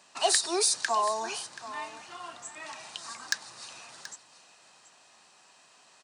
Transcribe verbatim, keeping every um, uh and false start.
It's useful.